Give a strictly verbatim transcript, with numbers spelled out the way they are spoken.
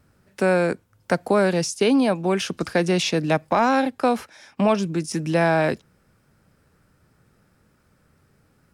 Это такое растение, больше подходящее для парков, может быть, для